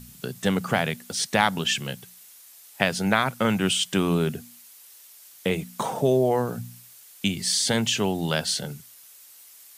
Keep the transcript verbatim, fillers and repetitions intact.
the Democratic establishment has not understood a core, essential lesson